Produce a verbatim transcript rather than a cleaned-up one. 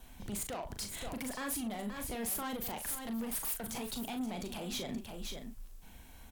be stopped, because as you know, there are side effects and risks of taking any medication.